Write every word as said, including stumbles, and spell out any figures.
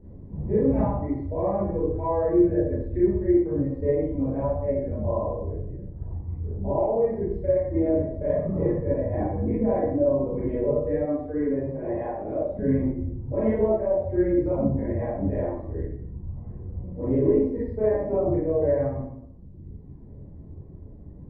Do not respond to a card, even if it's two free from your station, without taking a bottle with you. Always expect the unexpected. It's going to happen. You guys know that when you look downstream, it's going to happen upstream. When you look upstream, something's going to happen downstream. When you least expect something to go down,